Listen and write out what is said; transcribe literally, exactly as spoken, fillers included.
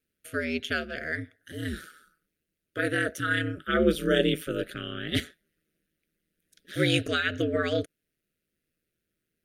for each other. By that time, I was ready for the comment. Were you glad the world